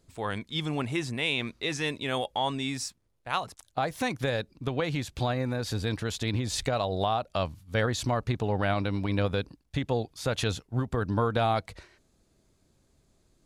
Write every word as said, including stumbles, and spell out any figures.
for him, even when his name isn't, you know, on these ballots. I think that the way he's playing this is interesting. He's got a lot of very smart people around him. We know that people such as Rupert Murdoch,